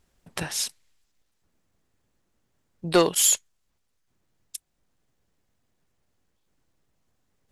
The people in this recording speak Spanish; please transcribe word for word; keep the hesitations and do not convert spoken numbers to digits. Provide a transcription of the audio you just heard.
Estas. Dos.